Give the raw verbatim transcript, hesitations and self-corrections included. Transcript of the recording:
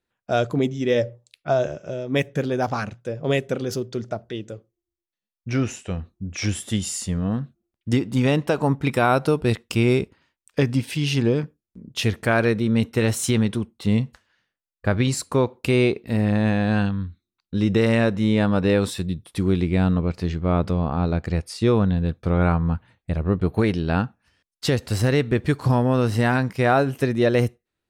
uh, come dire, uh, uh, metterle da parte o metterle sotto il tappeto. Giusto, giustissimo. D- diventa complicato perché è difficile cercare di mettere assieme tutti. Capisco che eh, l'idea di Amadeus e di tutti quelli che hanno partecipato alla creazione del programma era proprio quella. Certo, sarebbe più comodo se anche altri dialetti